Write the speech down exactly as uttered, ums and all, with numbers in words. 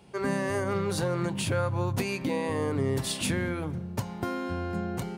And the trouble began, it's true.